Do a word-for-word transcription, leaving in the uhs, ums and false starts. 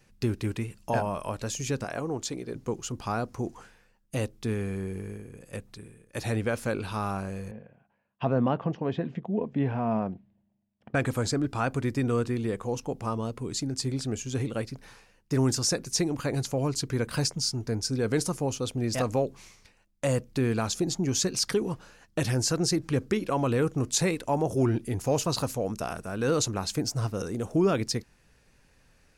Det er jo det. Er jo det. Og, ja. og der synes jeg, der er jo nogle ting i den bog, som peger på, at, øh, at, at han i hvert fald har, øh, har været en meget kontroversiel figur. Vi har, man kan for eksempel pege på det, det er noget af det, Lea Korsgaard peger meget på i sin artikel, som jeg synes er helt rigtigt. Det er nogle interessante ting omkring hans forhold til Peter Christensen, den tidligere venstreforsvarsminister, ja. hvor at øh, Lars Findsen jo selv skriver, at han sådan set bliver bedt om at lave et notat om at rulle en forsvarsreform, der, der er lavet, og som Lars Findsen har været en af hovedarkitekterne.